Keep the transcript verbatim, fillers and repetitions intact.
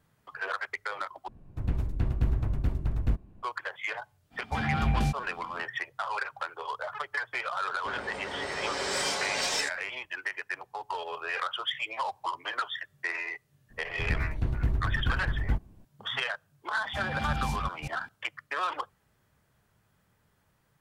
lo que se respecta de una computadora. Lo que hacía, se puede decir un montón de boludeces. Ahora, cuando afectase a los laborales en serio, eh, ahí tendré que tener un poco de raciocinio, o por lo menos este, eh, procesuarse. O sea, más allá de la macroeconomía, que quedó demostrado